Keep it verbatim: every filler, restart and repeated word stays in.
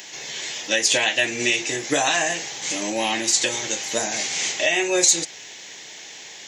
Let's try to make it right. Don't wanna start a fight. And we're so